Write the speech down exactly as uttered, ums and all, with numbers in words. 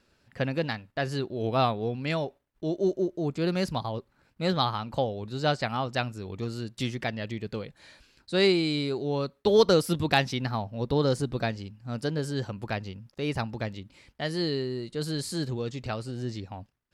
可能更难。但是我刚我没有，我我我我觉得没什么好，没什么好含扣，我就是要想要这样子，我就是继续干下去就对了。所以我多的是不甘心哈，我多的是不甘心啊，真的是很不甘心，非常不甘心。但是就是试图的去调试自己哈。